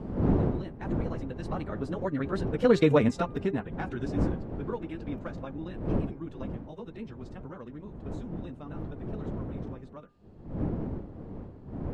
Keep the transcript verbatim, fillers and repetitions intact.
Wu Lin, after realizing that this bodyguard was no ordinary person, the killers gave way and stopped the kidnapping. After this incident, the girl began to be impressed by Wu Lin. She even grew to like him, although the danger was temporarily removed. But soon Wu Lin found out that the killers were arranged by his brother.